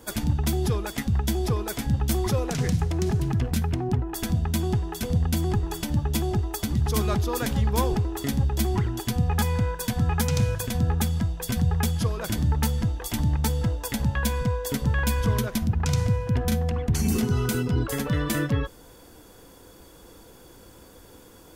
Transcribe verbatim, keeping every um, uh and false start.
Chola chola kimbo. Chola. Chola.